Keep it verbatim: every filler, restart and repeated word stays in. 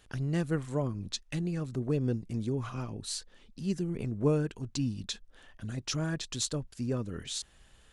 I never wronged any of the women in your house, either in word or deed, and I tried to stop the others.